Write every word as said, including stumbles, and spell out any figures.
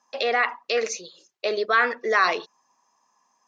era Elsie, el Ivan Lai.